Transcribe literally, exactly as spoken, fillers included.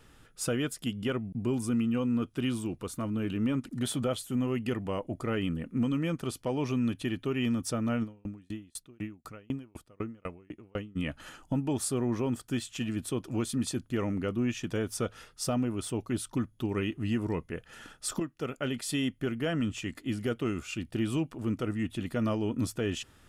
Советский герб был заменен на трезуб, основной элемент государственного герба Украины. Монумент расположен на территории Национального музея истории Украины во Второй мировой войне. Он был сооружен в тысяча девятьсот восемьдесят первом году и считается самой высокой скульптурой в Европе. Скульптор Алексей Пергаменщик, изготовивший трезуб, в интервью телеканалу «Настоящий